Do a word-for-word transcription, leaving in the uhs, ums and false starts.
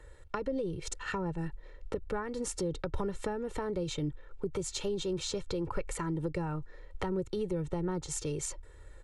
I believed, however, that Brandon stood upon a firmer foundation with this changing, shifting quicksand of a girl than with either of their majesties.